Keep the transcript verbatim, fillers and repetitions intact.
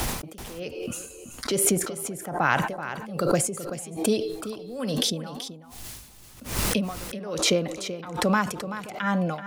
che gestisca questa parte, comunque questi strumenti comunichino in modo veloce, automatico, hanno